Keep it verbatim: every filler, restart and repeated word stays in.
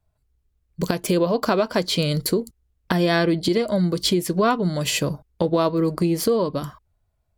bukateebwaho kabaka Kintu ayarugire omu bukiizi bwa bumosho obwa burugwizooba